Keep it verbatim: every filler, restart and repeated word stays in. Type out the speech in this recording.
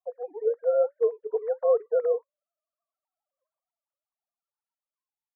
hamburguesa con tu comida favorita, ¿no?